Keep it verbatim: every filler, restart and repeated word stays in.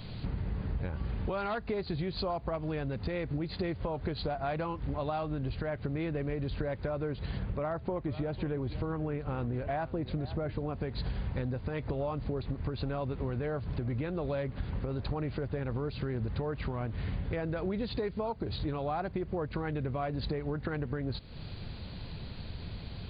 Yeah. Well, in our case, as you saw probably on the tape, we stay focused. I don't allow them to distract from me. They may distract others, but our focus yesterday was firmly on the athletes from the Special Olympics and to thank the law enforcement personnel that were there to begin the leg for the twenty-fifth anniversary of the torch run. And uh, we just stay focused. You know, a lot of people are trying to divide the state. We're trying to bring this